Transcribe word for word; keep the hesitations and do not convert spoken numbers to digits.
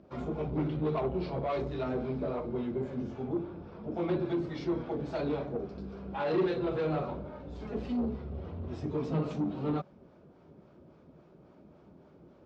Il faut qu'on brûle toutes nos cartouches, on va pas rester là et faire la voie jusqu'au bout. Pour qu'on mette de fricheur pour qu'on puisse aller encore. Aller maintenant vers l'avant. C'est fini. Et c'est comme ça le foot.